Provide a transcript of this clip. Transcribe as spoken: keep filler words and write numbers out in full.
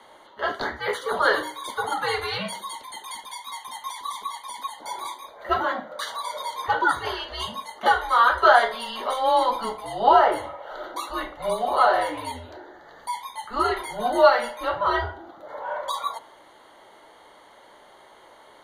That's ridiculous. Come on, baby. Come on. Come on, baby. Come on, buddy. Oh, good boy. Good boy. Good boy. Come on.